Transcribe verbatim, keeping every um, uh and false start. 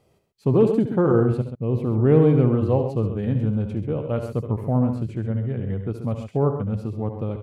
So those two curves, those are really the results of the engine that you built. That's the performance that you're going to get. You get this much torque, and this is what the